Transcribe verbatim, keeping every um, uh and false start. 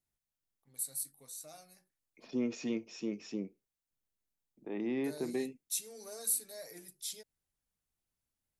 Começar a se coçar, né? Sim, sim, sim, sim. Daí Daí também. tinha um lance, né? Ele tinha